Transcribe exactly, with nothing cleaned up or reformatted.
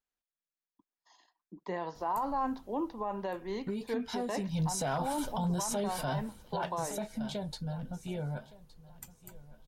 Der Saarland-Rundwanderweg Recomposing himself on the sofa like the second gentleman of Europe.